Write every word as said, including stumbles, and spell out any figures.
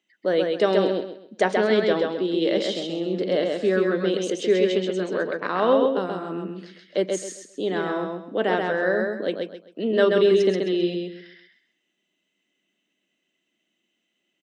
Like, don't, definitely don't be ashamed if your roommate situation doesn't work out. Um, it's, you know, whatever. Like, like nobody's going to be